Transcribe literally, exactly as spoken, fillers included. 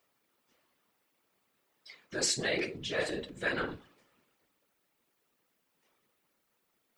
The snake jetted venom.